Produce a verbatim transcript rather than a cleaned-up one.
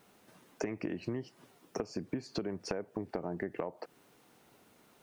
denke ich nicht, dass sie bis zu dem Zeitpunkt daran geglaubt haben.